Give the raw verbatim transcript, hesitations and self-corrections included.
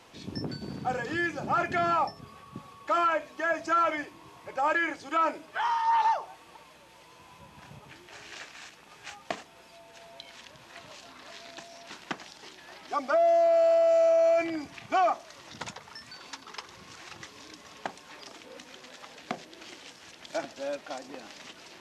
الرئيس الحركة قائد الجيش الشعبي لتحرير السودان. جنبين لا اهدى قاعدين